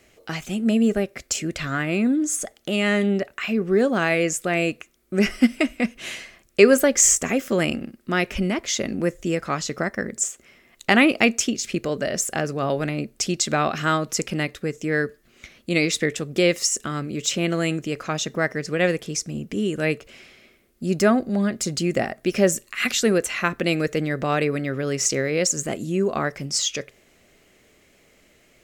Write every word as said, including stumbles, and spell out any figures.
I think maybe like two times. And I realized like it was like stifling my connection with the Akashic Records. And I, I teach people this as well when I teach about how to connect with your, you know, your spiritual gifts, um, your channeling, the Akashic Records, whatever the case may be. Like, you don't want to do that, because actually what's happening within your body when you're really serious is that you are constricted.